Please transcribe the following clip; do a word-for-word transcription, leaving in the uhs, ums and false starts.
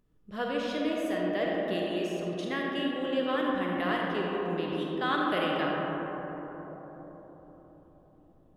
भविष्य में संदर्भ के लिए सूचना के मूल्यवान भंडार के रूप में भी काम करेगा।